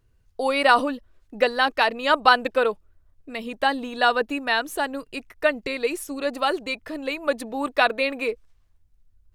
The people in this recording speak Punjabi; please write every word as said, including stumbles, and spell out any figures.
ਓਏ ਰਾਹੁਲ! ਗੱਲਾਂ ਕਰਨੀਆਂ ਬੰਦ ਕਰੋ, ਨਹੀਂ ਤਾਂ ਲੀਲਾਵਤੀ ਮੈਮ ਸਾਨੂੰ ਇੱਕ ਘੰਟੇ ਲਈ ਸੂਰਜ ਵੱਲ ਦੇਖਣ ਲਈ ਮਜਬੂਰ ਕਰ ਦੇਣਗੇ।